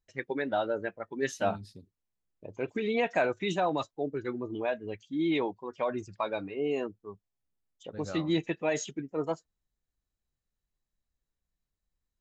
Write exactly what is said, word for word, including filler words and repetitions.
recomendadas, né, para começar. Sim, sim. É tranquilinha, cara. Eu fiz já umas compras de algumas moedas aqui, eu coloquei ordens de pagamento, já consegui Legal. efetuar esse tipo de transação.